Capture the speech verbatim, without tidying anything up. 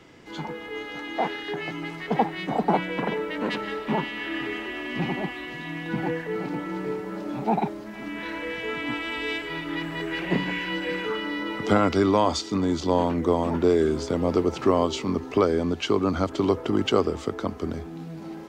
Apparently lost in these long gone days, their mother withdraws from the play and the children have to look to each other for company.